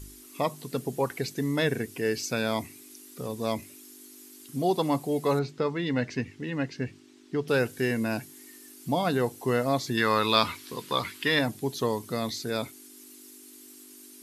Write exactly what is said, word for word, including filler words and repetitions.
Hattutemppu-podcastin merkeissä ja tuota, muutama kuukausi sitten viimeksi, viimeksi juteltiin maajoukkueen asioilla tuota, G M Putsoon kanssa ja